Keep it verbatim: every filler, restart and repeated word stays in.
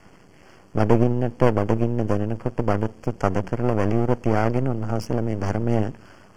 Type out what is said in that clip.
බඩගින්නට බඩගින්න දැනෙනකොට බඩත් තද කරලා වැලියුර තියාගෙන උන්වහන්සේලා මේ ධර්මය